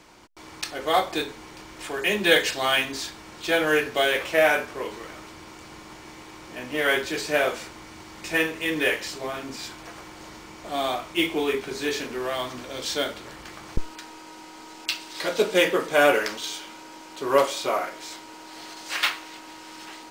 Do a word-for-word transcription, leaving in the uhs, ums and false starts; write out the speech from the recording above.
I've opted for index lines generated by a C A D program. And here I just have ten index lines uh, equally positioned around a center. Cut the paper patterns to rough size.